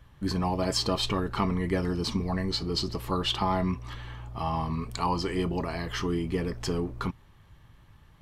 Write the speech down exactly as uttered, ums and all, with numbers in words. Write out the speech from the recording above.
and all that stuff started coming together this morning. So this is the first time um, I was able to actually get it to come